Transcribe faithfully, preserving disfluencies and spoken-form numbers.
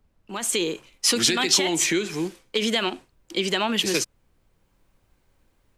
Moi, c'est ce qui m'inquiète. Vous êtes éco-anxieuse, vous ? Évidemment, évidemment, mais je me...